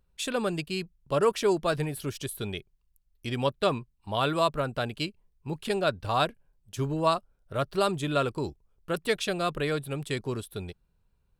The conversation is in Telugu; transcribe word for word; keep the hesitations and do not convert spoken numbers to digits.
లక్షల మందికి పరోక్ష ఉపాధిని సృష్టిస్తుంది, ఇది మొత్తం మాల్వా ప్రాంతానికి, ముఖ్యంగా ధార్, ఝబువా, రత్లాం జిల్లాలకు ప్రత్యక్షంగా ప్రయోజనం చేకూరుస్తుంది.